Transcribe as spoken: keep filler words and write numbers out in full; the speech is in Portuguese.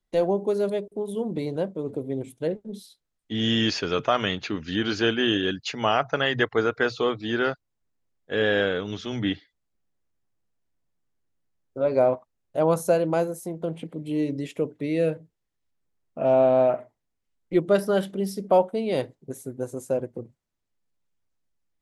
Tem alguma coisa a ver com zumbi, né? Pelo que eu vi nos trailers. Isso, exatamente. O vírus ele, ele te mata, né? E depois a pessoa vira é, um zumbi. Legal. É uma série mais assim, então, tipo de distopia. Ah, e o personagem principal, quem é desse, dessa série toda?